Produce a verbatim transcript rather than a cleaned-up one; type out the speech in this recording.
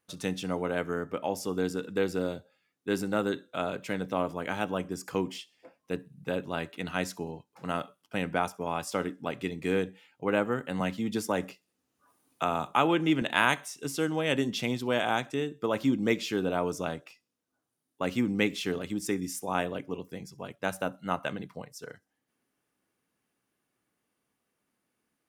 attention or whatever. But also there's a there's a there's another uh, train of thought of like I had like this coach that that like in high school when I was playing basketball, I started like getting good or whatever, and like he would just like uh, I wouldn't even act a certain way. I didn't change the way I acted, but like he would make sure that I was like. Like he would make sure, like he would say these sly, like little things of like, that's that not that many points, sir.